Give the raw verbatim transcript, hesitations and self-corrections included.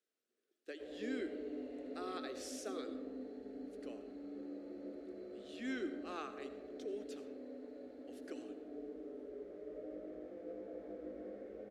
that you are a son of God. You are a daughter of God.